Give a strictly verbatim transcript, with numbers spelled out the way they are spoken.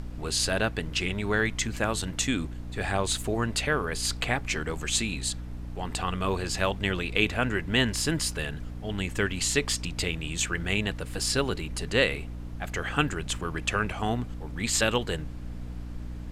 was set up in January two thousand two to house foreign terrorists captured overseas. Guantanamo has held nearly eight hundred men since then. Only thirty-six detainees remain at the facility today, after hundreds were returned home or resettled in